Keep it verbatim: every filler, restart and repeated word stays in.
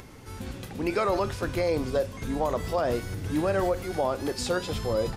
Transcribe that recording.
When you go to look for games that you want to play, you enter what you want and it searches for it,